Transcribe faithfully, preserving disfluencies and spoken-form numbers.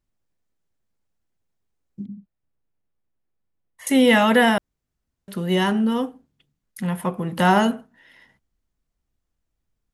Sí, ahora estudiando en la facultad.